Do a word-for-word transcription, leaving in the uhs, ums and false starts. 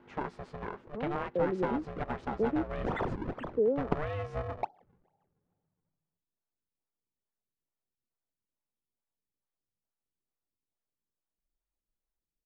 choices here. We can like ourselves and give ourselves other reasons. Reason.